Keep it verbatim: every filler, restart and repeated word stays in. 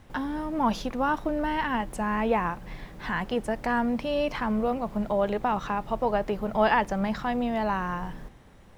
หมอคิดว่าคุณแม่อาจจะอยากหากิจกรรมที่ทำร่วมกับคุณโอ๊ตหรือเปล่าคะเพราะปกติคุณโอ๊ตอาจจะไม่ค่อยมีเวลา